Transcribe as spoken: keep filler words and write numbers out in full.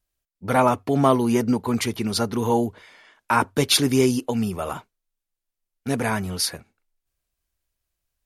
Brala pomalu jednu končetinu za druhou a pečlivě ji omývala. Nebránil se.